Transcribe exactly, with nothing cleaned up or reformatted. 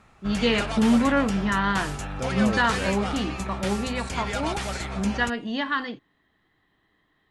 이게 공부를 위한 문장 어휘, 그러니까 어휘력하고 문장을 이해하는